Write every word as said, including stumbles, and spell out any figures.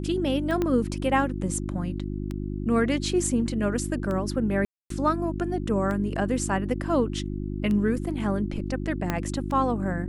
She made no move to get out at this point, nor did she seem to notice the girls when Mary flung open the door on the other side of the coach, and Ruth and Helen picked up their bags to follow her.